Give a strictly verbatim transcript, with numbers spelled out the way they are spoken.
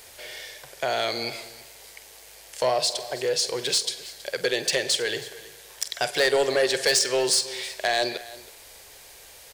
um, fast, I guess, or just a bit intense, really. I've played all the major festivals, and